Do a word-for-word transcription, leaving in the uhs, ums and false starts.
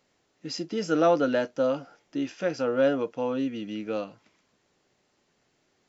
if cities allow the latter the effects on rent will probably be bigger